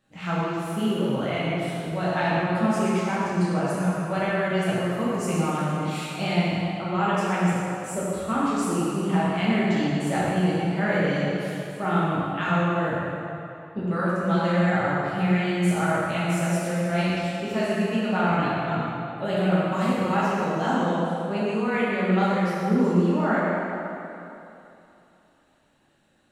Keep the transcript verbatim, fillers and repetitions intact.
how we feel and what I, we're constantly attracting to us and whatever it is that we're focusing on. And a lot of times subconsciously we have energies that we inherited from our birth mother, our parents, our ancestors, right? Because if you think about on a um, like on a biological level, when you were in your mother's womb, you are